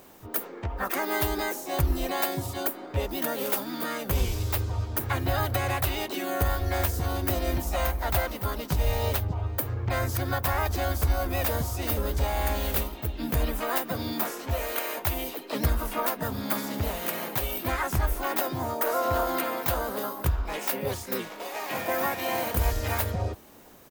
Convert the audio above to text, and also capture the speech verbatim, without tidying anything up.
Baby, know you want my baby. I know that I did you wrong, now so me them say I got the body chain. Now so my part so me don't see what Jamie. I'm ready for a bum, must be enough for a bum, must be now I suffer the more. No, no, no, no, like seriously.